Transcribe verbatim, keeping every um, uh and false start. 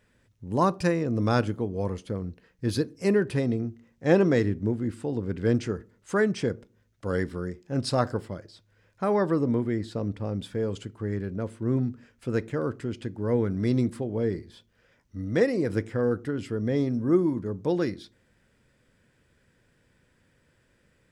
Latte and the Magical Waterstone is an entertaining, animated movie full of adventure, friendship, bravery, and sacrifice. However, the movie sometimes fails to create enough room for the characters to grow in meaningful ways. Many of the characters remain rude or bullies,